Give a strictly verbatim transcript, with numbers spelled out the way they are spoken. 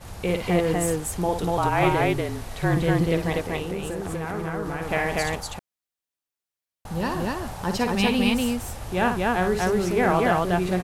it has, has multiplied, multiplied and, and turned into different, different things. things. And I remember my parents. parents yeah, yeah. I check Manny's. Yeah, yeah. Every, every single year, year I'll definitely check.